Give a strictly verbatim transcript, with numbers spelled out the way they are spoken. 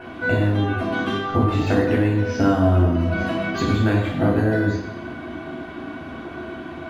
and we'll just start doing some Super Smash Brothers